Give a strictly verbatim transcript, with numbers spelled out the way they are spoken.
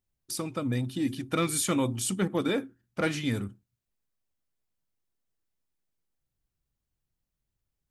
São também que, que transicionou de superpoder para dinheiro.